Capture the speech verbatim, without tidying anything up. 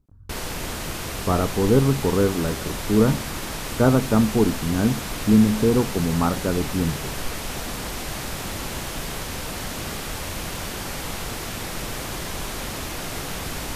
Para poder recorrer la estructura, cada campo original tiene cero como marca de tiempo.